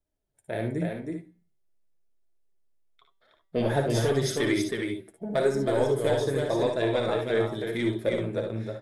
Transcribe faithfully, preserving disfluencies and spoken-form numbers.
فاهمني؟ ومحدش راضي يشتريه، هما لازم يقعدوا فيه عشان يطلعوا تقريبا العفاريت اللي فيه والكلام ده.